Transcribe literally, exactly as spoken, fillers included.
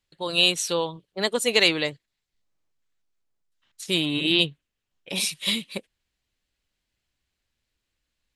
con eso. Una cosa increíble. Sí.